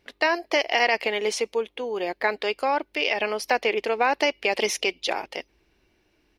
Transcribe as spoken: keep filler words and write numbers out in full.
Importante era che nelle sepolture accanto ai corpi erano state ritrovate pietre scheggiate.